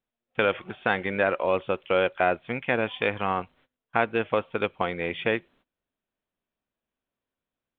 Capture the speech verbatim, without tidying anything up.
ترافیک سنگین در آزاد راه قزوین کرج تهران حد فاصله پایینه شید